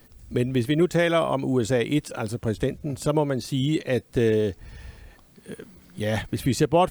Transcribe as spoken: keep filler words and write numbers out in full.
Men hvis vi nu taler om U S A et, altså præsidenten, så må man sige, at øh, ja, hvis vi ser bort